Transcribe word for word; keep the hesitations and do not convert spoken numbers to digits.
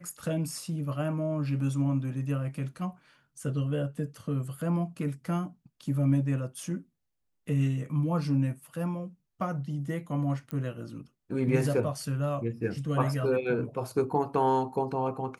extrême, si vraiment j'ai besoin de les dire à quelqu'un, ça devrait être vraiment quelqu'un qui va m'aider là-dessus. Et moi, je n'ai vraiment pas d'idée comment je peux les résoudre. Oui, bien Mis à sûr, part cela, bien sûr. je dois les Parce garder pour que, moi. parce que quand on, quand on raconte